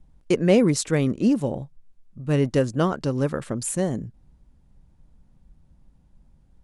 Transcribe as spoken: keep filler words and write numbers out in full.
It may restrain evil, but it does not deliver from sin.